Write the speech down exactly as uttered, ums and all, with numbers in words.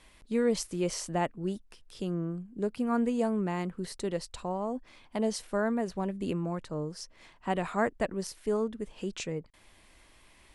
Eurystheus, that weak king, looking on the young man who stood as tall and as firm as one of the immortals, had a heart that was filled with hatred.